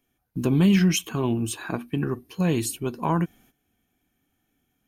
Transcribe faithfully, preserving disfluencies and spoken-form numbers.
The major stones have been replaced with artificial